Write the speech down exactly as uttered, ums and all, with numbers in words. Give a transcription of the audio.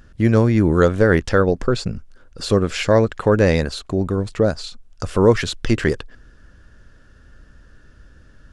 You know you were a very terrible person, a sort of Charlotte Corday in a schoolgirl's dress, a ferocious patriot.